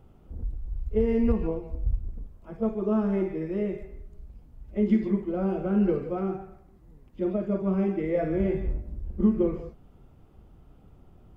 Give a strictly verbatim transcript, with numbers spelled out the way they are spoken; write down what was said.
Eno atako da hende de enji brukla Randolph ba chamba atako hende ya be Rudolf